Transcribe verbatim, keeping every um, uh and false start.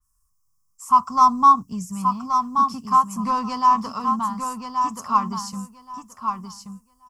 Saklanmam izmeni, saklanmam hakikat izmeni, gölgelerde hakikat ölmez. Gölgelerde git kardeşim, ölmez. Git kardeşim.